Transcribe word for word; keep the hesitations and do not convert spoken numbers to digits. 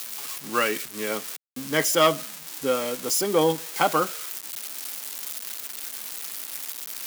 Right, yeah. Next up, the, the single, Pepper.